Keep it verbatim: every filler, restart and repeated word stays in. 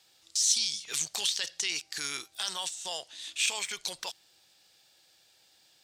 Si vous constatez qu'un enfant change de comportement,